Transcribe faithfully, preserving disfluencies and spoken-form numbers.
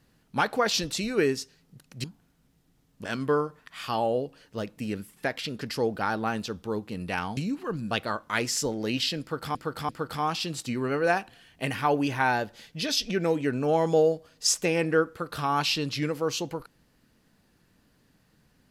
My question to you is, do you remember how like the infection control guidelines are broken down? Do you remember like our isolation preca- preca- precautions? Do you remember that? And how we have just, you know, your normal standard precautions, universal precautions.